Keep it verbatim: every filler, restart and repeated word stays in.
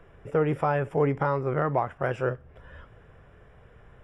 thirty-five, forty pounds of airbox pressure.